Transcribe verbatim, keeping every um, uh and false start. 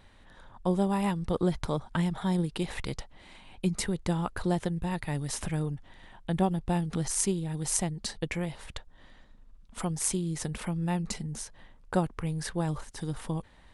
Although I am but little, I am highly gifted. Into a dark leathern bag I was thrown, and on a boundless sea I was sent adrift. From seas and from mountains God brings wealth to the fort.